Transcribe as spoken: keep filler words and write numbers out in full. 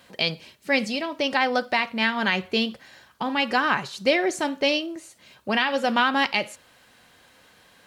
And friends, you don't think I look back now and I think, oh my gosh, there are some things when I was a mama at